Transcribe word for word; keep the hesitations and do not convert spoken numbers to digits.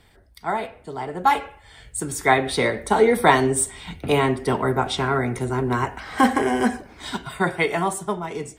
All right, Delight of the Bite. Subscribe, share, tell your friends, and don't worry about showering because I'm not. All right, and also my, it's